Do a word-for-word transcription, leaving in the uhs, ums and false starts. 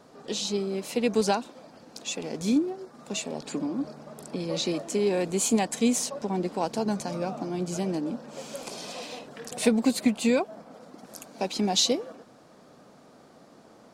J'ai fait les Beaux-Arts, je suis allée à Digne, après je suis allée à Toulon et j'ai été dessinatrice pour un décorateur d'intérieur pendant une dizaine d'années. Je fais beaucoup de sculptures, papier mâché.